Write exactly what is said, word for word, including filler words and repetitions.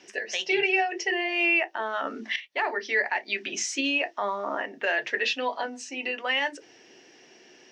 their Thank studio you. today. Um, yeah, we're here at U B C on the traditional unceded lands.